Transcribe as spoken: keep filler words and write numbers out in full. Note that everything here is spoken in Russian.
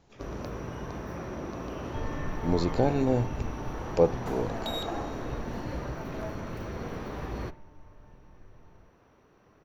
Музыкальная подборка.